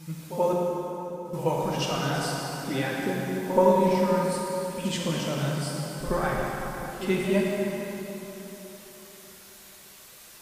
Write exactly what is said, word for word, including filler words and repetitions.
واکنش شانه است reactive quality assurance پیش کنشانه است proactive کیفیت